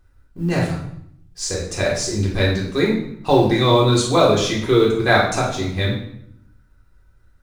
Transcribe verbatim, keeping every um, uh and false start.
Never, said Tess independently, holding on as well as she could without touching him.